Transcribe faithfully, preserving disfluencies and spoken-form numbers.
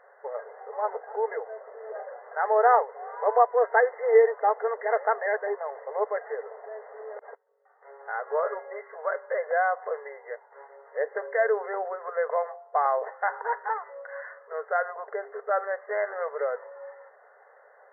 Porra, tomar no cu, meu. Na moral, vamos apostar em dinheiro então, que eu não quero essa merda aí não. Falou, parceiro? Agora o bicho vai pegar, família. Essa eu quero ver o Uivo levar um pau. Não sabe com o que tu tá mexendo, meu brother?